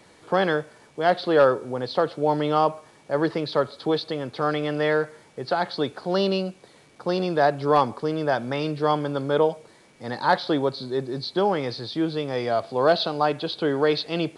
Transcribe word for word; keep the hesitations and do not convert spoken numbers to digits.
printer, we actually are, when it starts warming up, everything starts twisting and turning in there. It's actually cleaning, cleaning that drum, cleaning that main drum in the middle. And it actually, what it, it's doing is it's using a uh, fluorescent light just to erase any